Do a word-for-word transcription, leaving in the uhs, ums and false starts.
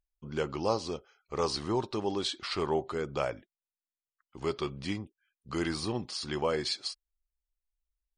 для глаза развертывалась широкая даль. В этот день горизонт, сливаясь с